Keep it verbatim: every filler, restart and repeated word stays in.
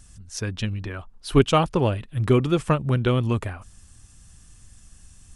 said Jimmie Dale. "Switch off the light and go to the front window and look out."